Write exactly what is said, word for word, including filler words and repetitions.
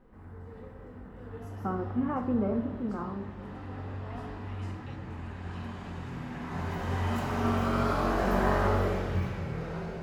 Ờ, thứ hai phim đấy em thích phim nào không?